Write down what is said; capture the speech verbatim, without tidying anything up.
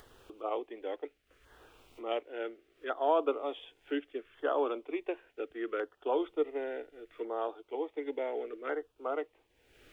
gebouwd in dakken. Maar um, ja, ouder als vijftien vijfenveertig, dat hier bij het klooster, uh, het voormalige kloostergebouw aan de markt, markt